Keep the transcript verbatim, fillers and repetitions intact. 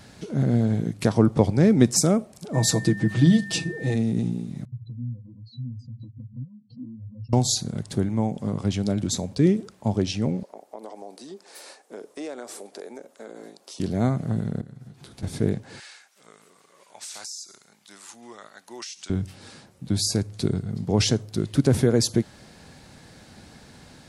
Euh, Carole Pornet, médecin en santé publique et agence actuellement euh, régionale de santé en région, en, en Normandie, euh, et Alain Fontaine, euh, qui est là, euh, tout à fait euh, en face de vous, à gauche de, de cette euh, brochette tout à fait respectée.